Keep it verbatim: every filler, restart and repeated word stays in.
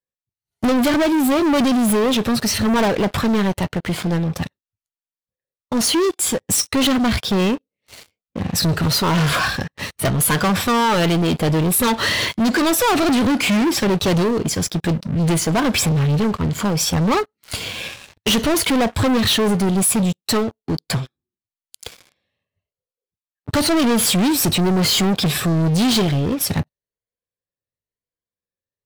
Donc verbaliser, modéliser, je pense que c'est vraiment la, la première étape la plus fondamentale. Ensuite, ce que j'ai remarqué, parce que nous commençons à avoir, nous avons cinq enfants, l'aîné est adolescent, nous commençons à avoir du recul sur les cadeaux et sur ce qui peut nous décevoir, et puis ça m'est arrivé encore une fois aussi à moi. Je pense que la première chose est de laisser du temps au temps. Quand on est déçu, c'est une émotion qu'il faut digérer, cela